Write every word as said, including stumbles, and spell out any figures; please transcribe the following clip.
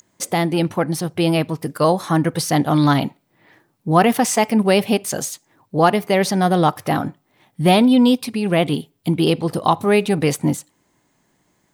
understand the importance of being able to go one hundred percent online. What if a second wave hits us? What if there's another lockdown? Then you need to be ready and be able to operate your business